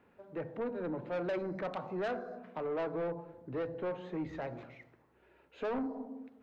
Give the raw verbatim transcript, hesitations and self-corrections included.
después de demostrar la incapacidad a lo largo de estos seis años. Son